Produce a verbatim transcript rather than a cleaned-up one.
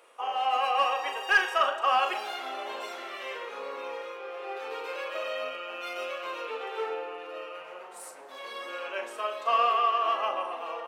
Exalta